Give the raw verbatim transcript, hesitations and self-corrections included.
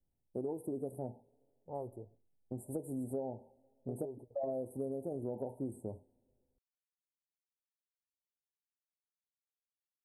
Et l'Euro, c'est tous les quatre ans. Ah, ok. Donc c'est pour ça que c'est différent. Donc ça, okay, okay. Le football américain, ils jouent encore plus, tu vois.